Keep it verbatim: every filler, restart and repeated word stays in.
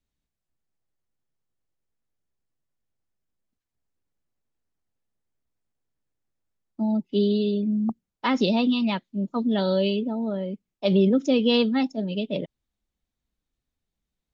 Ờ, thì ta chỉ hay nghe nhạc không lời, xong rồi tại vì lúc chơi game ấy, chơi mấy cái thể